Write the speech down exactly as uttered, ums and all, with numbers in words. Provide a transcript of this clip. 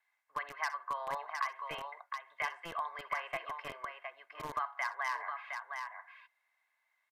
when you have a goal, when you have I, a goal think I think that's the only way that you can, way that you can move up that ladder. Move up that ladder.